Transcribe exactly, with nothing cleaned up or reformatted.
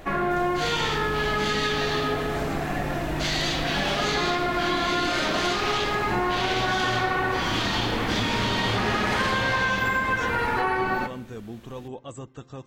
Бұл туралы азаттыққа